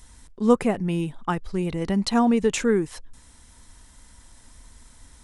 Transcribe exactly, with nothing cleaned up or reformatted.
"Look at me," I pleaded, "and tell me the truth.